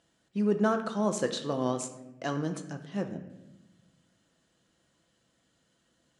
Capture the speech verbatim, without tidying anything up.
You would not call such laws elements of heaven.